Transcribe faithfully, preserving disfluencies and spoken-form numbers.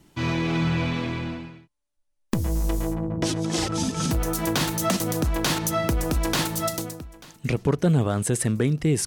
Reportan avances en veinte escuelas